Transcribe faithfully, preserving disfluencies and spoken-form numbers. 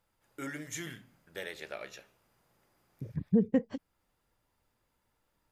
Ölümcül derecede acı.